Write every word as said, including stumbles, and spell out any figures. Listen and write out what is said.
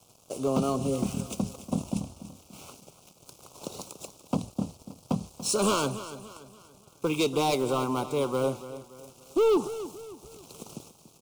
What's going on here? Son, pretty good daggers on him right there, brother. Woo!